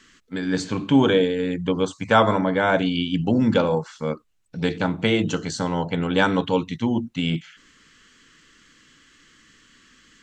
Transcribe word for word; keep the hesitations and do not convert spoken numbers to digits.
nelle strutture dove ospitavano magari i bungalow del campeggio che sono, che non li hanno tolti tutti,